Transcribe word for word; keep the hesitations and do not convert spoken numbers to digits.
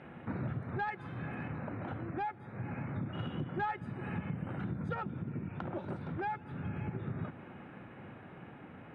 Left, left, right, jump, left.